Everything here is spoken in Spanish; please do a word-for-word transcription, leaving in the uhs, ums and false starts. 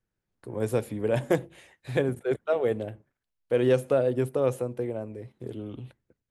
como esa fibra. Es- Está buena, pero ya está, ya está bastante grande el,